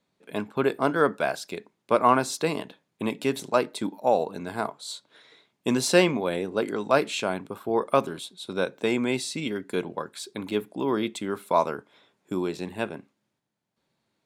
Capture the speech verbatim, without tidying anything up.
and put it under a basket, but on a stand, and it gives light to all in the house. In the same way, let your light shine before others, so that they may see your good works and give glory to your Father who is in heaven.